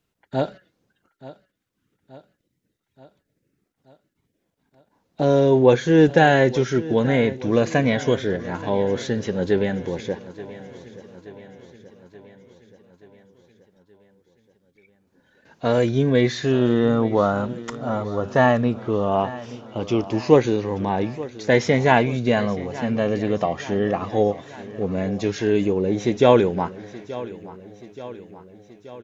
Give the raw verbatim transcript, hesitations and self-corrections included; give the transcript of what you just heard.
呃呃，我是在就是国内读了三年硕士，然后申请的这边的博士。呃，因为是我呃我在那个呃就是读硕士的时候嘛，遇在线下遇见了我现在的这个导师，然后我们就是有了一些交流嘛。